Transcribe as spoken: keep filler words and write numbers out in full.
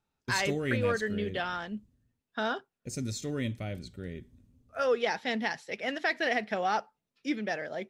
I pre-ordered New Dawn. Huh? I said the story in five is great. Oh yeah, fantastic. And the fact that it had co-op, even better. Like